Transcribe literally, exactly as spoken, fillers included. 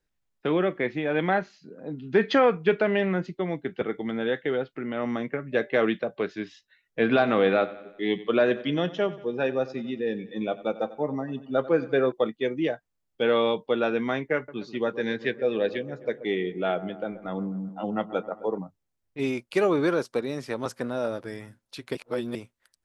Seguro que sí. Además, de hecho, yo también así como que te recomendaría que veas primero Minecraft, ya que ahorita pues es, es la novedad. Porque, pues la de Pinocho, pues ahí va a seguir en, en la plataforma y la puedes ver cualquier día. Pero pues la de Minecraft, pues sí va a tener cierta duración hasta que la metan a, un, a una plataforma. Y quiero vivir la experiencia, más que nada, de Chica y Tiny.